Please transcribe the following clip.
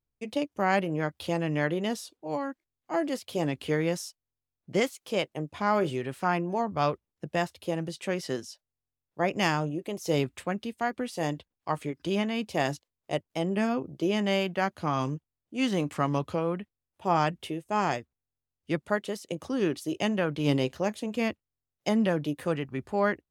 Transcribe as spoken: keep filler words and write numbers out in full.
You take pride in your Canna nerdiness or are just Canna curious? This kit empowers you to find more about the best cannabis choices. Right now, you can save twenty-five percent off your D N A test at endo D N A dot com using promo code P O D twenty-five. Your purchase includes the Endo D N A Collection Kit, Endo Decoded Report,